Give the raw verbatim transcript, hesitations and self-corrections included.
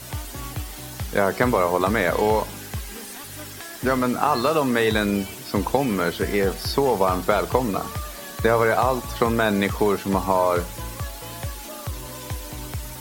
Jag kan bara hålla med. Och ja, men alla de mejlen som kommer så är så varmt välkomna. Det har varit allt från människor som har